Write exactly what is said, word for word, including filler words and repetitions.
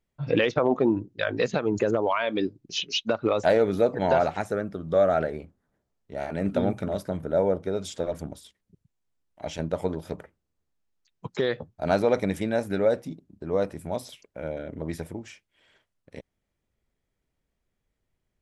العيشه ممكن يعني نقيسها من كذا معامل، مش مش دخل بس. ايوه بالظبط، ما هو على الدخل. حسب انت بتدور على ايه. يعني انت مم. ممكن اصلا في الاول كده تشتغل في مصر عشان تاخد الخبره. اوكي. انا عايز اقول لك ان في ناس دلوقتي دلوقتي في مصر آه، ما بيسافروش.